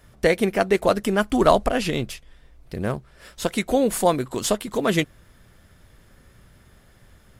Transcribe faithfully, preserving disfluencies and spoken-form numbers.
técnica adequada que natural pra gente, entendeu? Só que conforme, só que como a gente